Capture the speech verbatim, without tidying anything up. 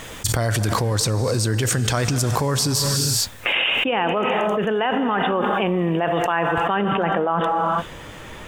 as part of the course, or is there different titles of courses? Yeah, well, there's eleven modules in level five, which sounds like a lot.